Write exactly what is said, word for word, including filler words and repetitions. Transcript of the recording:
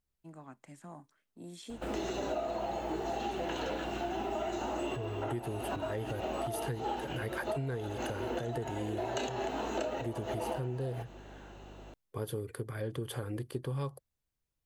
것 같아서 이 시기에 어, 우리도 좀 나이가 비슷하니까, 나이 같은 나이니까 딸들이 우리도 비슷한데 맞아 그 말도 잘 안 듣기도 하고